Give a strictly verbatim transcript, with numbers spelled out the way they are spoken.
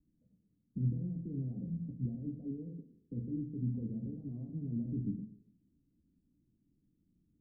Internazionalaren jarraitzaileek sozialistekiko jarrera nabarmen aldatu zuten.